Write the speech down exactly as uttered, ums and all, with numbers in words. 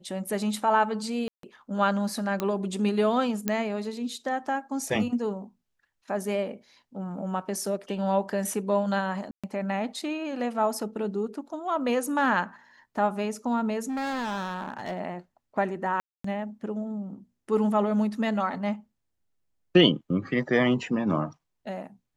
Antes a gente falava de um anúncio na Globo de milhões, né? E hoje a gente está tá conseguindo Sim. fazer um, uma pessoa que tem um alcance bom na internet e levar o seu produto com a mesma, talvez com a mesma é, qualidade, né? Por um, por um valor muito menor, né? Sim, infinitamente menor. É.